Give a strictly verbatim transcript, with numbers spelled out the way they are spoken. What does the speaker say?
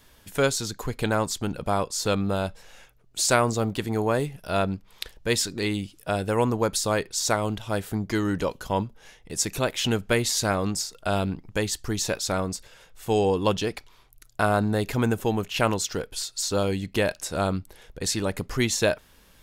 First, as a quick announcement about some uh, sounds I'm giving away. Um, basically, uh, they're on the website sound dash guru dot com. It's a collection of bass sounds, um, bass preset sounds for Logic, and they come in the form of channel strips. So you get um, basically like a preset